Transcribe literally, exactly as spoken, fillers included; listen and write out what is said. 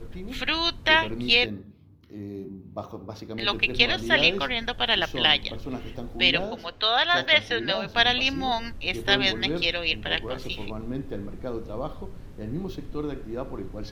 fruta, quiero eh, bajo, básicamente lo que quiero es salir corriendo para la playa, pero como todas las veces me voy para Limón, esta vez me quiero ir para Cosigüe. Formalmente al mercado de trabajo, el mismo sector de actividad por el cual